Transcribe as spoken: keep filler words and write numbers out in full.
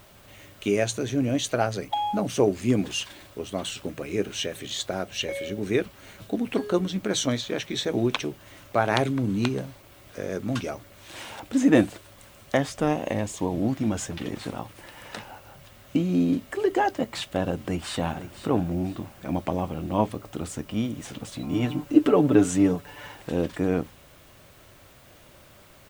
que estas reuniões trazem. Não só ouvimos os nossos companheiros, chefes de Estado, chefes de governo, como trocamos impressões. E acho que isso é útil para a harmonia eh, mundial. Presidente, esta é a sua última Assembleia Geral. E que legado é que espera deixar para o mundo? É uma palavra nova que trouxe aqui, isolacionismo, e para o Brasil, que